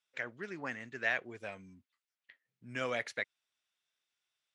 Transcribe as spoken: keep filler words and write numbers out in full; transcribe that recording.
I really went into that with um no expectation.